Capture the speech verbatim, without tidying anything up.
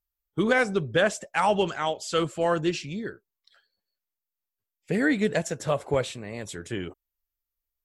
Who has the best album out so far this year? Very good. That's a tough question to answer, too.